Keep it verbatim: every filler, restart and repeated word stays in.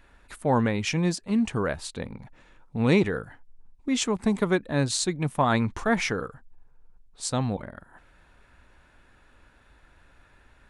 formation is interesting. Later, we shall think of it as signifying pressure somewhere.